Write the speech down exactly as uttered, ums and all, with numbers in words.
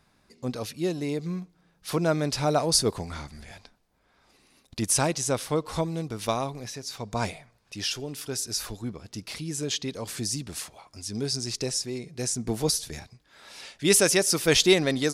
und auf ihr Leben fundamentale Auswirkungen haben wird. Die Zeit dieser vollkommenen Bewahrung ist jetzt vorbei. Die Schonfrist ist vorüber. Die Krise steht auch für sie bevor und sie müssen sich deswegen, dessen bewusst werden. Wie ist das jetzt zu verstehen, wenn Jesus